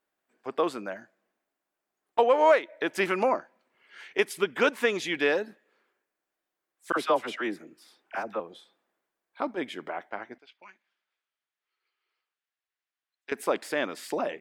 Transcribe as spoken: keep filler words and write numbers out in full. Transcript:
Put those in there. Oh, wait, wait, wait. It's even more. It's the good things you did for selfish reasons. Add those. How big's your backpack at this point? It's like Santa's sleigh.